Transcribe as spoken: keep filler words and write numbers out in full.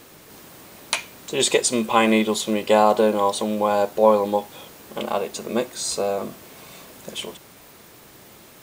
So just get some pine needles from your garden or somewhere, boil them up and add it to the mix. Um,